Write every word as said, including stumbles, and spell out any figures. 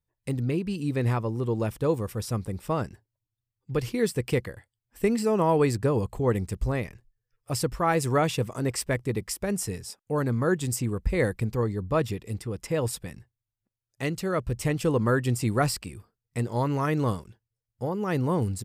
and maybe even have a little left over for something fun. But here's the kicker. Things don't always go according to plan. A surprise rush of unexpected expenses or an emergency repair can throw your budget into a tailspin. Enter a potential emergency rescue, an online loan. Online loans